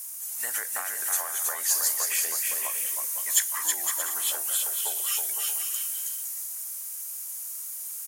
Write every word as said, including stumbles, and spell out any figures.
Never advertise racist racism. It's cruel and resourceful bullshit.